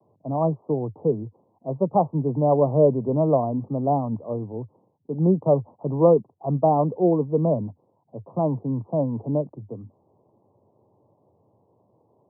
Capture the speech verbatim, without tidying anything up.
and I saw too, as the passengers now were herded in a line from the lounge oval, that Miko had roped and bound all of the men. A clanking chain connected them.